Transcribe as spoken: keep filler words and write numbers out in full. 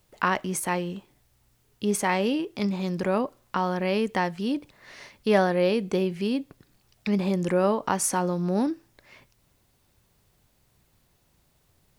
a Isaí. Isaí engendró al rey David, y el rey David engendró a Salomón,